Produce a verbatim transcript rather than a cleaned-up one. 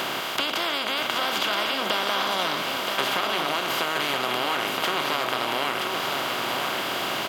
Peter Idiot was driving Bella home. It was probably one thirty in the morning, two o'clock in the morning.